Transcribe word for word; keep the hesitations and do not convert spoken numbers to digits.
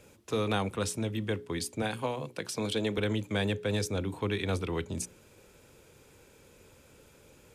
nám klesne výběr pojistného, tak samozřejmě bude mít méně peněz na důchody i na zdravotnictví.